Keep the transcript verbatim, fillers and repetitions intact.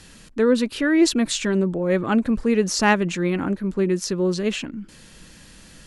There was a curious mixture in the boy of uncompleted savagery and uncompleted civilization.